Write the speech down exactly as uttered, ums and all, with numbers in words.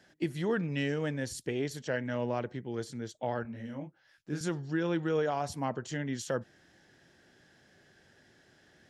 if you're new in this space, which I know a lot of people listening to this are new, this is a really, really awesome opportunity to start